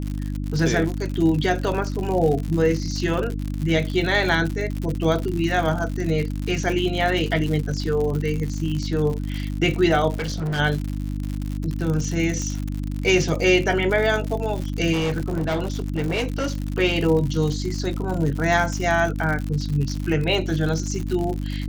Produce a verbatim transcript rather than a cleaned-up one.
O sea, sí. Es algo que tú ya tomas como, como decisión, de aquí en adelante, por toda tu vida vas a tener esa línea de alimentación, de ejercicio, de cuidado personal. Entonces, eso. Eh, también me habían como eh, recomendado unos suplementos, pero yo sí soy como muy reacia a, a consumir suplementos. Yo no sé si tú